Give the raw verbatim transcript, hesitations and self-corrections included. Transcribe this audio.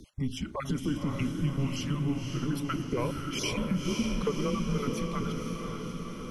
Deci acesta este obiectivul și îl vom respecta și cadrul operațional.